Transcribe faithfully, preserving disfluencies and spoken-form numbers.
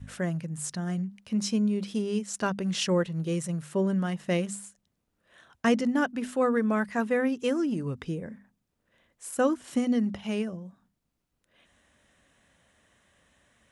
Frankenstein," continued he, stopping short and gazing full in my face, "I did not before remark how very ill you appear. So thin and pale."